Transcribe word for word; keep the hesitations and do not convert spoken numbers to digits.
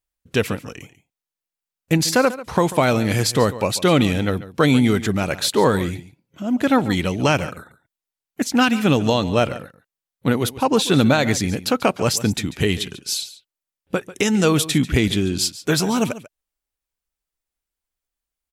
differently. Instead of profiling a historic Bostonian or bringing you a dramatic story, I'm going to read a letter. It's not even a long letter. When it was published in a magazine, it took up less than two pages. But in those two pages, there's a lot of